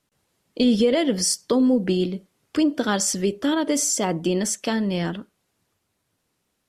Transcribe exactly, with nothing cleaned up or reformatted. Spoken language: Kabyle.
Yegrarbez ṭumubil, wwin-t ɣer sbiṭar ad as-sɛeddin askanir.